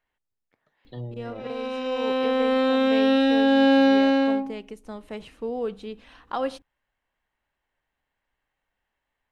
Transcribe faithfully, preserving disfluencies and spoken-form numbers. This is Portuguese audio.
E eu vejo, eu vejo também que hoje em dia, como tem a questão do fast food, a